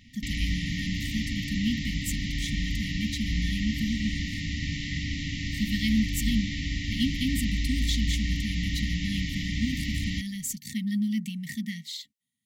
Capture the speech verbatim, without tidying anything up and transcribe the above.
תתחיל תמיד באמצעות שורת האמת של המים והרוח. חברים נוצרים, האם אין זה בטוח ששורת האמת של המים והרוח יכולה לעשותכם לנולדים מחדש?